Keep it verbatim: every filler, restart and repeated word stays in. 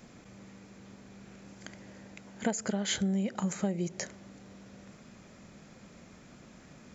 раскрашенный алфавит